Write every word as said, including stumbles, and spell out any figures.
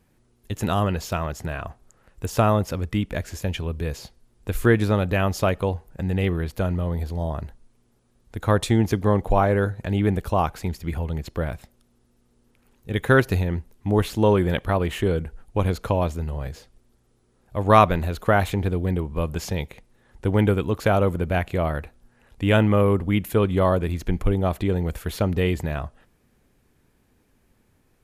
It's an ominous silence now, the silence of a deep existential abyss. The fridge is on a down cycle, and the neighbor is done mowing his lawn. The cartoons have grown quieter, and even the clock seems to be holding its breath. It occurs to him, more slowly than it probably should, what has caused the noise. A robin has crashed into the window above the sink, the window that looks out over the backyard, the unmowed, weed-filled yard that he's been putting off dealing with for some days now.